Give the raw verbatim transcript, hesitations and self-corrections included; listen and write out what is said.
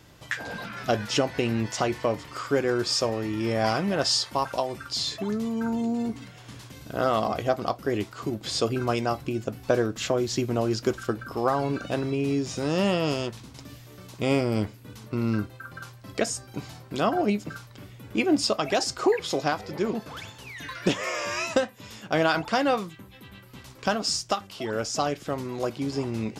a jumping type of critter, so yeah, I'm gonna swap out two... Oh, I haven't upgraded Coop, so he might not be the better choice, even though he's good for ground enemies. Eh. Eh. Hmm. Guess... No, even... Even so, I guess Coops will have to do. I mean, I'm kind of... kind of stuck here, aside from, like, using